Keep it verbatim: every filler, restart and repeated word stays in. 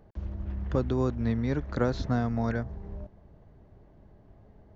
подводный мир красное море